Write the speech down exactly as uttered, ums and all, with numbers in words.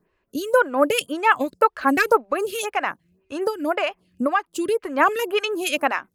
ᱤᱧ ᱫᱚ ᱱᱚᱸᱰᱮ ᱤᱧᱟᱹᱜ ᱚᱠᱛᱚ ᱠᱷᱟᱸᱰᱟᱣ ᱫᱚ ᱵᱟᱹᱧ ᱦᱮᱡ ᱟᱠᱟᱱᱟ ! ᱤᱧ ᱫᱚ ᱱᱚᱸᱰᱮ ᱱᱚᱶᱟ ᱪᱩᱨᱤᱛ ᱧᱟᱢ ᱞᱟᱹᱜᱤᱫ ᱤᱧ ᱦᱮᱡ ᱟᱠᱟᱱᱟ ᱾